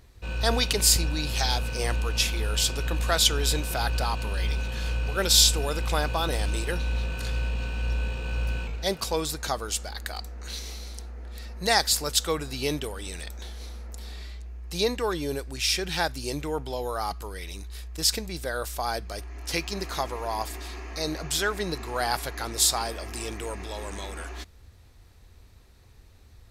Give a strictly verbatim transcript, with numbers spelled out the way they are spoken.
And we can see we have amperage here, so the compressor is in fact operating. We're going to store the clamp on ammeter and close the covers back up. Next, let's go to the indoor unit. The indoor unit, we should have the indoor blower operating. This can be verified by taking the cover off and observing the graphic on the side of the indoor blower motor.